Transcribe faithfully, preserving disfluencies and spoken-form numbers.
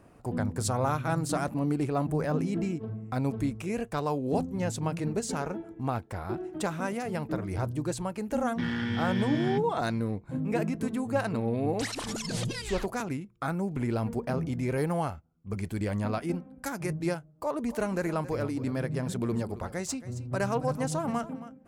Lakukan kesalahan saat memilih lampu L E D. Anu pikir kalau wattnya semakin besar, maka cahaya yang terlihat juga semakin terang. Anu, anu, nggak gitu juga, anu. Suatu kali, Anu beli lampu L E D Renoir. Begitu dia nyalain, kaget dia. Kok lebih terang dari lampu L E D merek yang sebelumnya aku pakai sih? Padahal wattnya sama.